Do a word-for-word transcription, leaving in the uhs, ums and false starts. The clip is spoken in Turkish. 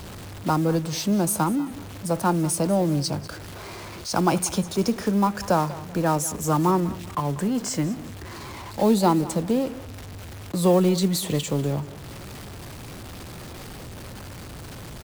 Ben böyle düşünmesem zaten mesele olmayacak. İşte ama etiketleri kırmak da biraz zaman aldığı için o yüzden de tabii zorlayıcı bir süreç oluyor.